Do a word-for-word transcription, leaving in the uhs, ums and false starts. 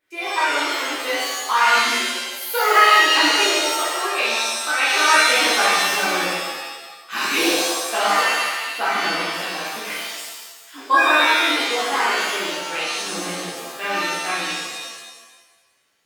Dear Heavenly Jesus, I'm so ready. I'm thinking it's not working, but I can't because I'm so happy. So, that's really fantastic. Also, I think your dad is really great.